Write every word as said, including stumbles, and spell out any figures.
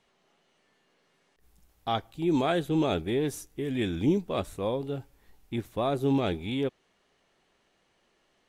Aqui mais uma vez ele limpa a solda e faz uma guia